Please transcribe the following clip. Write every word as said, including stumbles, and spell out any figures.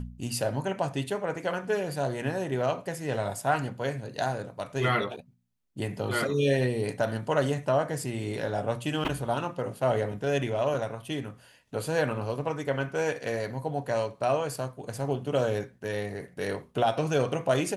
Y sabemos que el pasticho prácticamente, o sea, viene derivado casi de la lasaña, pues, allá, de la parte de Claro, Italia. Y entonces claro. eh, también por allí estaba que si el arroz chino venezolano, pero, o sea, obviamente derivado del arroz chino. Entonces, bueno, nosotros prácticamente eh, hemos como que adoptado esa, cu- esa cultura de, de de platos de otros países